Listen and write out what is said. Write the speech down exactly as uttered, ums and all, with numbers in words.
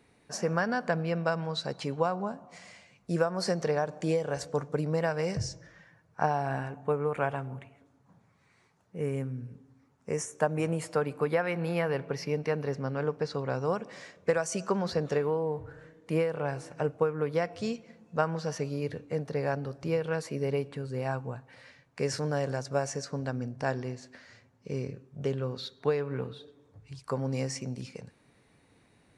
Semana también vamos a Chihuahua y vamos a entregar tierras por primera vez al pueblo rarámuri. Eh, es también histórico, ya venía del presidente Andrés Manuel López Obrador, pero así como se entregó tierras al pueblo yaqui, vamos a seguir entregando tierras y derechos de agua, que es una de las bases fundamentales eh, de los pueblos y comunidades indígenas.